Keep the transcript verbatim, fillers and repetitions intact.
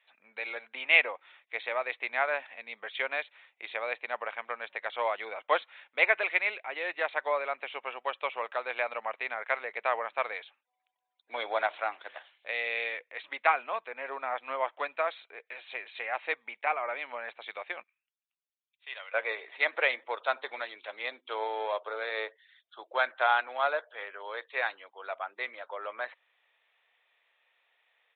del dinero que se va a destinar en inversiones y se va a destinar, por ejemplo, en este caso, a ayudas. Pues Becatel Genil ayer ya sacó adelante sus presupuestos, su alcalde es Leandro Martín. Alcalde, ¿qué tal? Buenas tardes. Muy buena, Fran, ¿qué tal? Eh, es vital, ¿no?, tener unas nuevas cuentas, eh, se, se hace vital ahora mismo en esta situación. Sí, la verdad que siempre es importante que un ayuntamiento apruebe sus cuentas anuales, pero este año, con la pandemia, con los meses